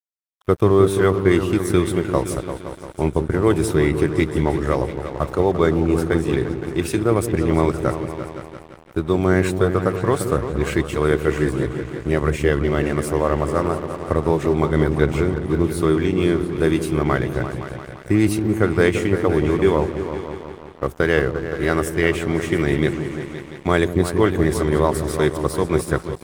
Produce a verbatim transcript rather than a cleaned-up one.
которую с легкой ехидцей усмехался. Он по природе своей терпеть не мог жалоб, от кого бы они ни исходили, и всегда воспринимал их так. «Ты думаешь, что это так просто, лишить человека жизни?» Не обращая внимания на слова Рамазана, продолжил Магомед Гаджи гнуть свою линию, давить на Малика. «Ты ведь никогда еще никого не убивал». «Повторяю, я настоящий мужчина, Эмир». Малик нисколько не сомневался в своих способностях,